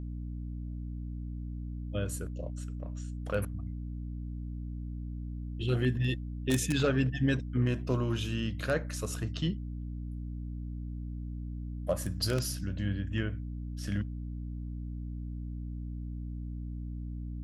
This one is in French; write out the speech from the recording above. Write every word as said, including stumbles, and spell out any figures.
Ouais, c'est tard, c'est tard. C'est très J'avais dit, et si j'avais dit myth- mythologie grecque, ça serait qui? Ah, c'est Zeus, le dieu des dieux. C'est lui.